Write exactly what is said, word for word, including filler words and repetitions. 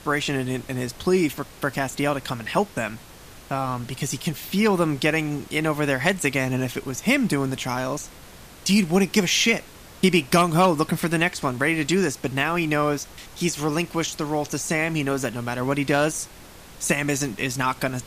desperation and, and his plea for, for Castiel to come and help them, um, because he can feel them getting in over their heads again, and if it was him doing the trials, Deed wouldn't give a shit. He'd be gung-ho, looking for the next one, ready to do this, but now he knows he's relinquished the role to Sam. He knows that no matter what he does, Sam isn't is not going to